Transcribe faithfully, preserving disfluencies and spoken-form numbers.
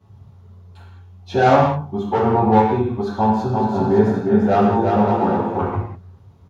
Chow was born in Milwaukee, Wisconsin to Vietnamese immigrants.